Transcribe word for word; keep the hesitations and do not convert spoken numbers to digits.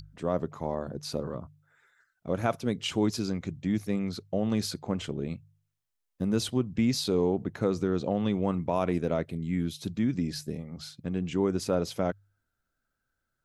drive a car, et cetera. I would have to make choices and could do things only sequentially. And this would be so because there is only one body that I can use to do these things and enjoy the satisfaction